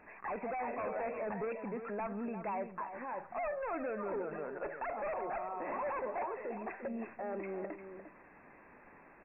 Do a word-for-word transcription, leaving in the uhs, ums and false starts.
I should go and confess and break this lovely guy's heart. Oh, no, no, no, no, no, no. Oh, also, you see, um,